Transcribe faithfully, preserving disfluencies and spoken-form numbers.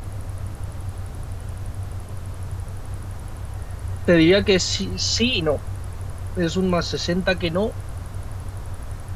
Te diría que sí, sí y no. Es un más sesenta que no.